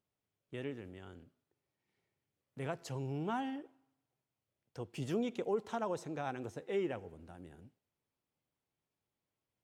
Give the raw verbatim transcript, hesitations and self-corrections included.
예를 들면 내가 정말 더 비중 있게 옳다라고 생각하는 것을 A라고 본다면